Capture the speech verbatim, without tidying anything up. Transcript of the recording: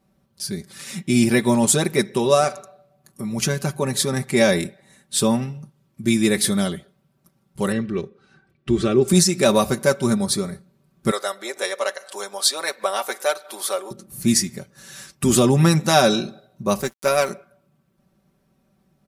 Sí. Y reconocer que todas, muchas de estas conexiones que hay son bidireccionales. Por ejemplo, tu salud física va a afectar tus emociones, pero también de allá para acá. Tus emociones van a afectar tu salud física. Tu salud mental va a afectar